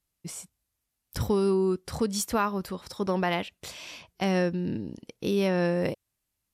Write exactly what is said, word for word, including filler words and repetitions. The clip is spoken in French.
c'est trop, trop d'histoires autour, trop d'emballage. Euh, et, euh,